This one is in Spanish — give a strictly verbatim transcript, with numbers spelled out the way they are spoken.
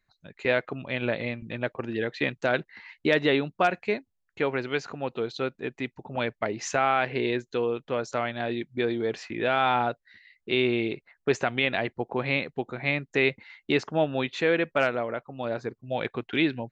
queda como en la, en, en la cordillera occidental, y allí hay un parque que ofrece pues como todo esto de tipo como de paisajes, todo, toda esta vaina de biodiversidad, eh, pues también hay poco, gen- poca gente y es como muy chévere para la hora como de hacer como ecoturismo,